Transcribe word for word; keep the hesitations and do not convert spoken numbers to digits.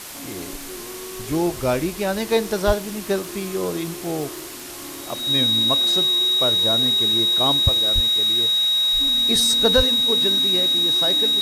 जो गाड़ी के आने का इंतज़ार भी नहीं करती और इनको अपने मकसद पर जाने के लिए, काम पर जाने के लिए इस कदर इनको जल्दी है कि ये साइकिल भी